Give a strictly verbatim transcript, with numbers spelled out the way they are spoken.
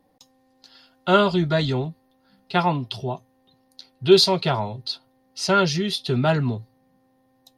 un rue Bayon, quarante-trois, deux cent quarante, Saint-Just-Malmont